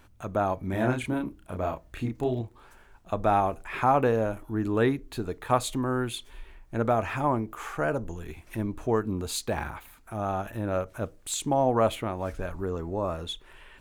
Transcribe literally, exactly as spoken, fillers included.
about management, about people, about how to relate to the customers, and about how incredibly important the staff uh, in a, a small restaurant like that really was.